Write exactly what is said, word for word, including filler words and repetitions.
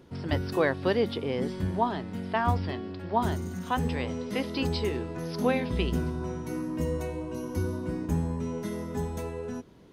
Approximate square footage is one thousand one hundred fifty-two square feet.